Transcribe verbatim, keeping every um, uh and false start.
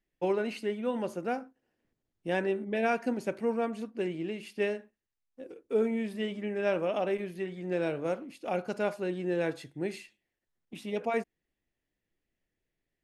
Oradan işle ilgili olmasa da yani merakım mesela programcılıkla ilgili işte ön yüzle ilgili neler var, arayüzle ilgili neler var, işte arka tarafla ilgili neler çıkmış, işte yapay